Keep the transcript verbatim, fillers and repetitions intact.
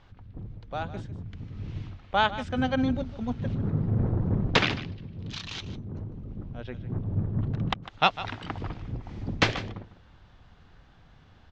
Pakis pakis ka na ganing bot kumuster. Ah, sige. Hap.